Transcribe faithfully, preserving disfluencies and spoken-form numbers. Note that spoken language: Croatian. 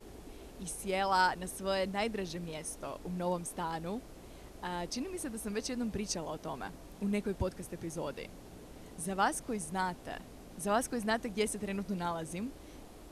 i sjela na svoje najdraže mjesto u novom stanu. Čini mi se da sam već jednom pričala o tome u nekoj podcast epizodi. Za vas koji znate, za vas koji znate gdje se trenutno nalazim,